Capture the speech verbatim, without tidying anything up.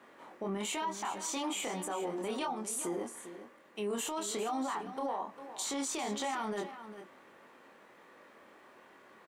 我们需要小心选择我们的用词，比如说使用懒惰、吃线这样的